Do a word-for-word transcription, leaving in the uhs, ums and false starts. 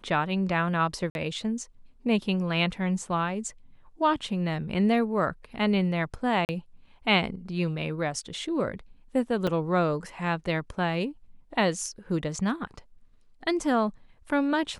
jotting down observations, making lantern slides, watching them in their work and in their play, and you may rest assured that the little rogues have their play, as who does not? Until, from much